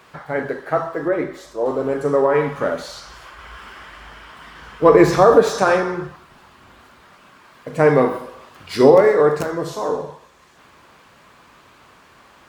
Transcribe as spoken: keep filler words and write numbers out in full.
Time to cut the grapes, throw them into the wine press. Well, is harvest time a time of joy or a time of sorrow?